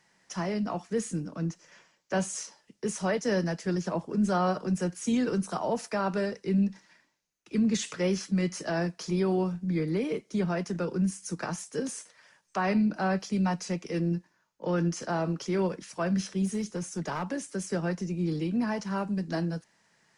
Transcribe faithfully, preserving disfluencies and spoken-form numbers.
teilen auch Wissen. Und das ist heute natürlich auch unser, unser Ziel, unsere Aufgabe in, im Gespräch mit äh, Cleo Mieulet, die heute bei uns zu Gast ist beim äh, Klima-Check-In. Und ähm, Cleo, ich freue mich riesig, dass du da bist, dass wir heute die Gelegenheit haben, miteinander